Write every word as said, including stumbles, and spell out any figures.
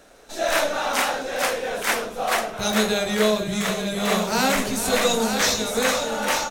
دم دریا، بیرونیا، هر کی صدامو میشنوه